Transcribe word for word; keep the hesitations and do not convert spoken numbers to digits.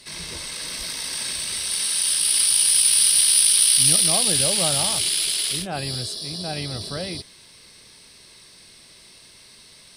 Normally they'll run off. He's not even. He's not even afraid.